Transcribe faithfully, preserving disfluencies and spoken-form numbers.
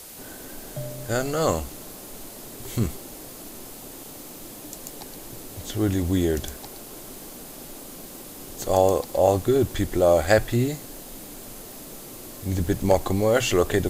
I don't know. Hmm. It's really weird. It's all all good. People are happy. Need a bit more commercial. Okay, the